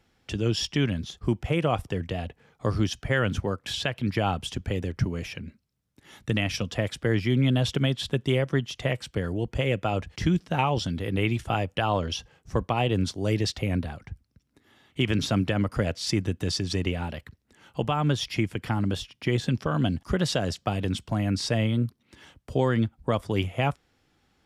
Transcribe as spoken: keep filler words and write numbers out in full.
to those students who paid off their debt or whose parents worked second jobs to pay their tuition. The National Taxpayers Union estimates that the average taxpayer will pay about two thousand eighty-five dollars for Biden's latest handout. Even some Democrats see that this is idiotic. Obama's chief economist, Jason Furman, criticized Biden's plan, saying, pouring roughly half